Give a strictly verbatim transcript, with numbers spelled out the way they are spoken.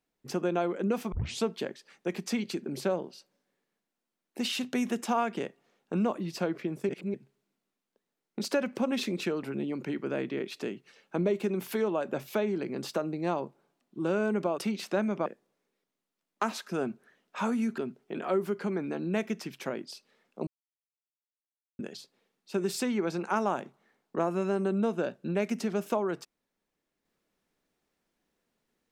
until they know enough about subjects they could teach it themselves. This should be the target and not utopian thinking. Instead of punishing children and young people with A D H D and making them feel like they're failing and standing out, learn about, teach them about it. Ask them how you can in overcoming their negative traits and this, so they see you as an ally rather than another negative authority.